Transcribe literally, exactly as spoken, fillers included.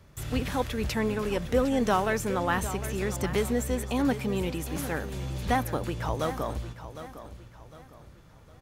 We've helped return nearly a billion dollars in the last six years to businesses and the communities we serve. That's what we call local.